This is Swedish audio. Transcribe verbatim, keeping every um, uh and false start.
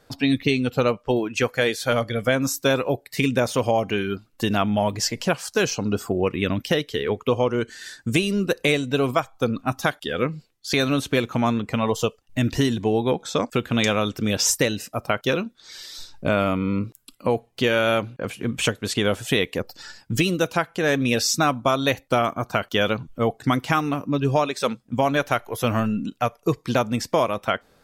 Han springer kring och tar upp på Jokais höger och vänster, och till det så har du dina magiska krafter som du får genom K K. Och då har du vind, elder och vattenattacker. Senare under spel kommer man kunna låsa upp en pilbåge också för att kunna göra lite mer stealth-attacker. Um, och uh, jag försökte beskriva för Fredrik att vindattacker är mer snabba, lätta attacker. Och man kan, du har liksom vanlig attack och så har du en uppladdningsbar attack.